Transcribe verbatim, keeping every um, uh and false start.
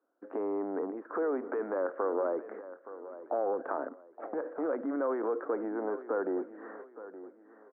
game, and he's clearly been there for like all the time. Like, even though he looks like he's in his thirties,